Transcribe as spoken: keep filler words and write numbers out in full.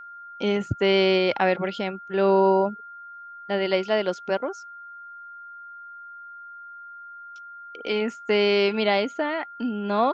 Este, a ver, por ejemplo, la de la isla de los perros. Este, mira, esa no.